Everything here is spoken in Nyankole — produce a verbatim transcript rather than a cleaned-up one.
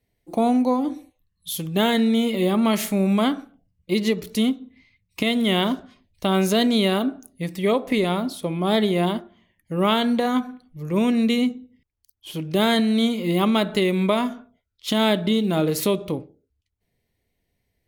Kongo, Sudaani ey'amashuuma, Egypt, Kenya, Tanzania, Ethiopia, Somalia, Rwanda, Burundi, Sudaani ey'amatemba, Chad na Lesotho.